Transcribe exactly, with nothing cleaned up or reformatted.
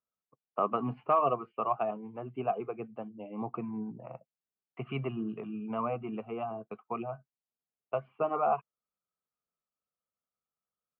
طب مستغرب الصراحة، يعني الناس دي لعيبة جدا، يعني ممكن تفيد ال- النوادي اللي هي هتدخلها. بس أنا بقى